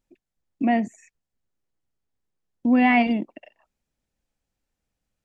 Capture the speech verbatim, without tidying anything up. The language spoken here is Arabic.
بس وعايز